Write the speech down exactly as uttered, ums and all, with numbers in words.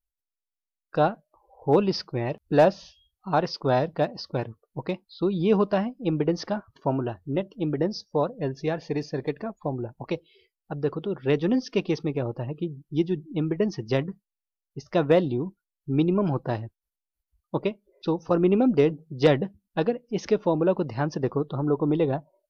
का whole square plus are square का square root. Okay, सो ये होता है इम्पिडेंस का formula, net impedance for LCR series circuit का फॉर्मूला। ओके, अब देखो तो रेजोनेंस के केस में क्या होता है कि ये जो इम्पिडेंस है जेड, इसका वैल्यू मिनिमम होता है। Okay, so for minimum dead Z, अगर इसके फॉर्मूला को ध्यान से देखो तो हम लोग को मिलेगा